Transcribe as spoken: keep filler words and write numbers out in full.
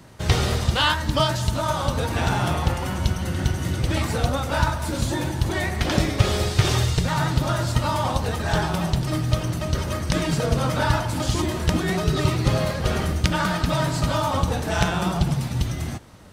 Not much longer now. Things are about to shift quickly. Not much longer now. Things are about to shift quickly. Not much longer now.